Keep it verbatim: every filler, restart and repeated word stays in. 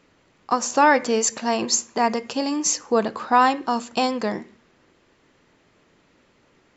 Authorities claim that the killings were the crime of anger.